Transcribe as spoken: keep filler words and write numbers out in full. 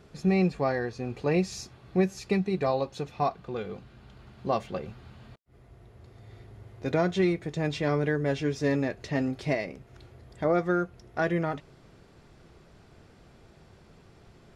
with mains wires in place with skimpy dollops of hot glue. Lovely. The Dodge potentiometer measures in at ten K. However, I do not